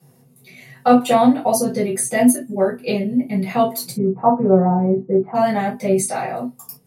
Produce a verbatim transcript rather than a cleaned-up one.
Upjohn also did extensive work in and helped to popularize the Italianate style.